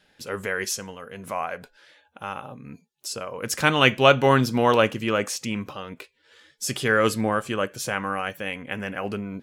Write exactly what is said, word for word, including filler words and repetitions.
are very similar in vibe. Um, so it's kind of like Bloodborne's more like if you like steampunk, Sekiro's more if you like the samurai thing, and then Elden